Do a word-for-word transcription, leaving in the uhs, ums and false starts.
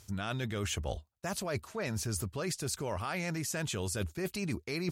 non-negotiable. That's why Quince is the place to score high-end essentials at fifty to eighty